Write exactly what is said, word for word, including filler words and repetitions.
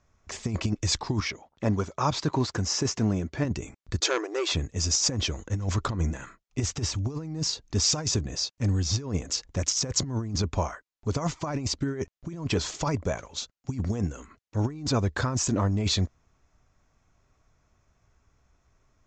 Thinking is crucial, and with obstacles consistently impending, determination is essential in overcoming them. It's this willingness, decisiveness, and resilience that sets Marines apart. With our fighting spirit, we don't just fight battles, we win them. Marines are the constant our nation